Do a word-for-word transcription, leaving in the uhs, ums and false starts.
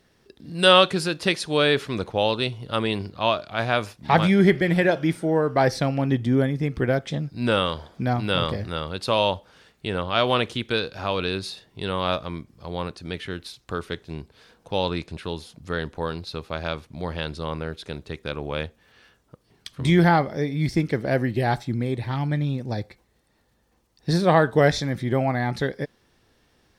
No, because it takes away from the quality. I mean, I have... Have my, you been hit up before by someone to do anything production? No. No? No, okay. no. It's all, you know, I want to keep it how it is. You know, I, I'm, I want it to make sure it's perfect, and quality control is very important. So if I have more hands on there, it's going to take that away. From, do you have... You think of every gaff you made, how many, like... This is a hard question if you don't want to answer it.